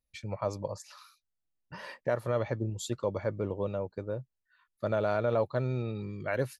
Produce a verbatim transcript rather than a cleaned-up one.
مش المحاسبة أصلا. تعرف إن أنا بحب الموسيقى وبحب الغنى وكده. فأنا لا أنا لو كان عرفت